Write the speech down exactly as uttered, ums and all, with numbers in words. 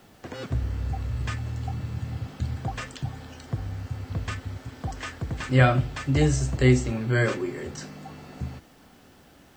Yeah, this is tasting very weird.